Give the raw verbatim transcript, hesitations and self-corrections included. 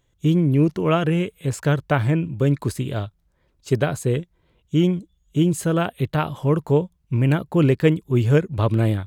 ᱤᱧ ᱧᱩᱛ ᱚᱲᱟᱜ ᱨᱮ ᱮᱥᱠᱟᱨ ᱛᱟᱦᱮᱱ ᱵᱟᱹᱧ ᱠᱩᱥᱤᱭᱟᱜᱼᱟ ᱪᱮᱫᱟᱜ ᱥᱮ ᱤᱧ ᱤᱧ ᱥᱟᱞᱟᱜ ᱮᱴᱟᱜ ᱦᱚᱲ ᱠᱚ ᱢᱮᱱᱟᱜ ᱠᱚ ᱞᱮᱠᱟᱧ ᱩᱭᱦᱟᱹᱨ ᱵᱷᱟᱵᱱᱟᱭᱟ ᱾